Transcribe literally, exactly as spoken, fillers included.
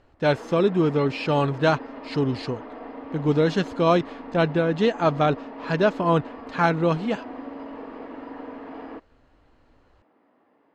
در سال دو هزار و شانزده شروع شد. به گزارش اسکای در درجه اول هدف آن طراحی